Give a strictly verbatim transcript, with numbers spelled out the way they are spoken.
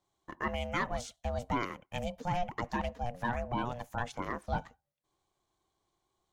I mean, that was, it was bad. And he played, I thought he played very well in the first half. Look,